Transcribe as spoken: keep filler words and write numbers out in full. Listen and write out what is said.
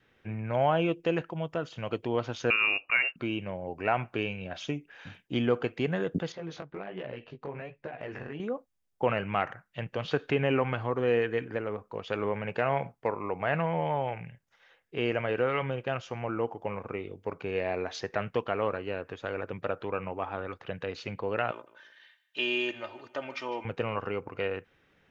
No hay hoteles como tal, sino que tú vas a hacer camping o glamping y así. Y lo que tiene de especial esa playa es que conecta el río con el mar. Entonces tiene lo mejor de, de- de las dos cosas. Los dominicanos, por lo menos, eh, la mayoría de los dominicanos somos locos con los ríos, porque al hacer tanto calor allá, tú sabes que la temperatura no baja de los treinta y cinco grados. Y nos gusta mucho meternos en los ríos porque